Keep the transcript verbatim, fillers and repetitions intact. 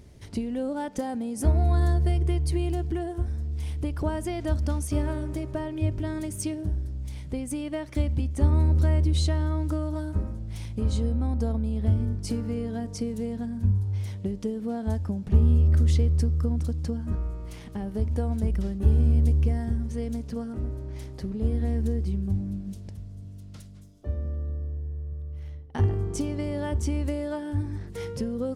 Tu loueras ta maison avec des tuiles bleues, des croisées d'hortensia, des palmiers pleins les cieux, des hivers crépitants près du chat angora. Et je m'endormirai, tu verras, tu verras, le devoir accompli, couché tout contre toi, avec dans mes greniers, mes caves et mes toits, tous les rêves du monde. Ah, tu verras, tu verras, tout